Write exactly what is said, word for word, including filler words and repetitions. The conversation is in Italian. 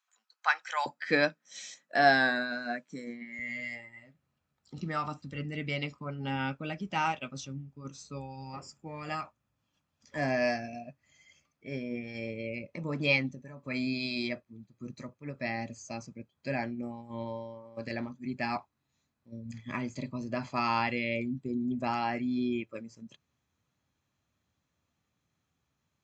appunto, punk rock uh, che, che mi aveva fatto prendere bene con, con la chitarra. Facevo un corso a scuola uh, e, e boh, niente, però poi appunto purtroppo l'ho persa, soprattutto l'anno della maturità, mm, altre cose da fare, impegni vari, poi mi sono